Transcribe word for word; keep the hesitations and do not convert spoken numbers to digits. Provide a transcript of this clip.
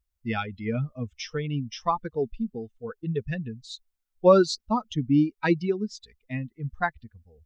The idea of training tropical people for independence was thought to be idealistic and impracticable.